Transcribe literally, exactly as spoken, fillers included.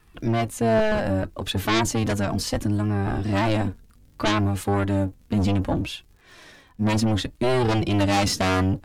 met uh, observatie dat er ontzettend lange rijen kwamen voor de benzinepomps. Mensen moesten uren in de rij staan